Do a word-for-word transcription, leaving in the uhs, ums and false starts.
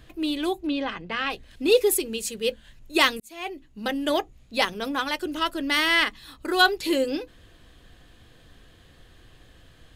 มีลูกมีหลานได้นี่คือสิ่งมีชีวิตอย่างเช่นมนุษย์อย่างน้องๆและคุณพ่อคุณแม่รวมถึง